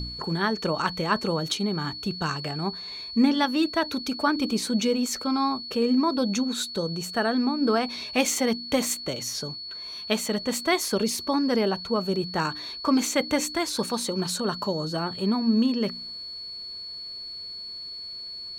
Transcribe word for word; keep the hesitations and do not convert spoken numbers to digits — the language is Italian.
qualcun altro a teatro o al cinema ti pagano, nella vita tutti quanti ti suggeriscono che il modo giusto di stare al mondo è essere te stesso. Essere te stesso, rispondere alla tua verità, come se te stesso fosse una sola cosa e non mille